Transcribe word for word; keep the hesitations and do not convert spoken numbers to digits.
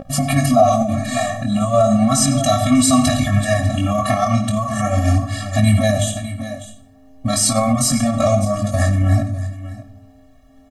يطلع اللي هو الممثل بتاع فيلم سانتا الحملان اللي هو كان عامل دور هانيبال، بس هو ممثل جامد أوي برضه يعني.